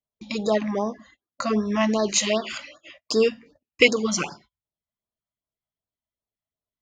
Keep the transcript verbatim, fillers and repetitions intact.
également comme manager de Pedrosa.